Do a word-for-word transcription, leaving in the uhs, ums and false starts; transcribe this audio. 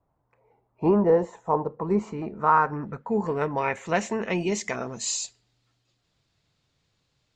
Hynders fan de polysje waarden bekûgele mei flessen en jiskammers.